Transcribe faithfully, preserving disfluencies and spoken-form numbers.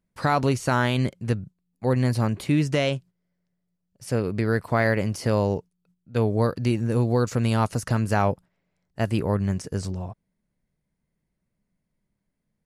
probably sign the ordinance on Tuesday, so it would be required until the word the, the word from the office comes out that the ordinance is law.